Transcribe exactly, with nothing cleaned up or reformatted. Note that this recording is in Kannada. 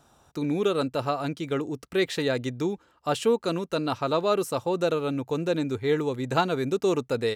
ನೂರರಂತಹ ಅಂಕಿಗಳು ಉತ್ಪ್ರೇಕ್ಷೆಯಾಗಿದ್ದು, ಅಶೋಕನು ತನ್ನ ಹಲವಾರು ಸಹೋದರರನ್ನು ಕೊಂದನೆಂದು ಹೇಳುವ ವಿಧಾನವೆಂದು ತೋರುತ್ತದೆ.